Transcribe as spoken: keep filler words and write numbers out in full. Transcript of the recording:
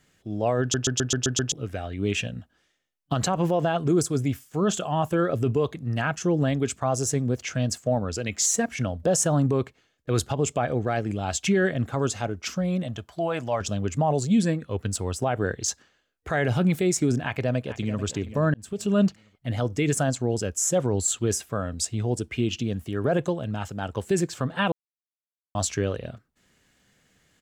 large evaluation. On top of all that, Lewis was the first author of the book Natural Language Processing with Transformers, an exceptional best-selling book that was published by O'Reilly last year and covers how to train and deploy large language models using open source libraries. Prior to Hugging Face, he was an academic at the University of Bern in Switzerland and held data science roles at several Swiss firms. He holds a P H D in theoretical and mathematical physics from Adelaide, Australia.